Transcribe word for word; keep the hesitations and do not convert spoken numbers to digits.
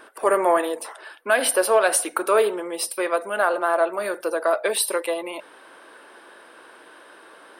Hormoonid. Naiste soolestiku toimimist võivad mõnel määral mõjutada ka östrogeeni